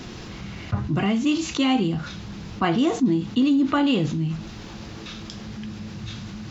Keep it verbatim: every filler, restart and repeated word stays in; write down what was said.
Бразильский орех полезный или не полезный?